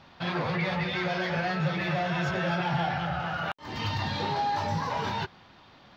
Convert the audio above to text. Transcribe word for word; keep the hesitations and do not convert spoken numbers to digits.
हो गया दिल्ली वाला ट्रेन जल्दी जाओ जिसको जाना है।